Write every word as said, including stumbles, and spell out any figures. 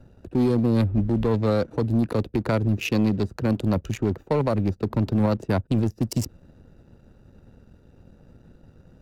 Planujemy budowę chodnika od piekarni wsiennej do skrętu na przysiłek Folwark. Jest to kontynuacja inwestycji